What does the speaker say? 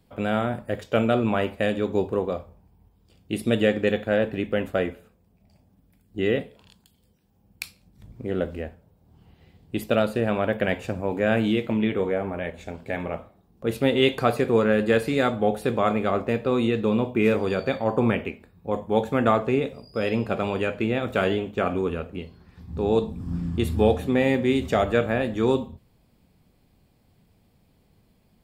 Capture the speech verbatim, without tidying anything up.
अपना external mic है जो गोप्रो का, इसमें जैक दे रखा है थ्री पॉइंट फाइव, ये ये लग गया। इस तरह से हमारा कनेक्शन हो गया, ये कंप्लीट हो गया हमारा एक्शन कैमरा। और इसमें एक खासियत और है, जैसे ही आप बॉक्स से बाहर निकालते हैं तो ये दोनों पेयर हो जाते हैं ऑटोमेटिक, और बॉक्स में डालते ही पेयरिंग ख़त्म हो जाती है और चार्जिंग चालू हो जाती है। तो इस बॉक्स में भी चार्जर है जो